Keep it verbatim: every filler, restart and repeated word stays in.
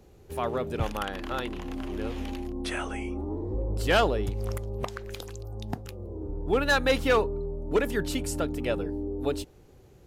if I rubbed it on my hiney, you know? Jelly. Jelly? Wouldn't that make you... What if your cheeks stuck together? Once you